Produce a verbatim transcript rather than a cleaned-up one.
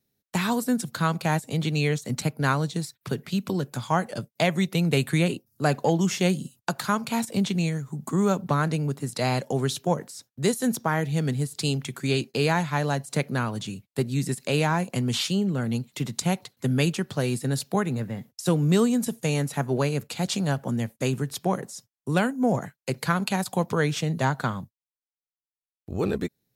Thousands of Comcast engineers and technologists put people at the heart of everything they create. Like Oluseyi, a Comcast engineer who grew up bonding with his dad over sports. This inspired him and his team to create A I Highlights technology that uses A I and machine learning to detect the major plays in a sporting event, so millions of fans have a way of catching up on their favorite sports. Learn more at Comcast Corporation dot com. Wouldn't it be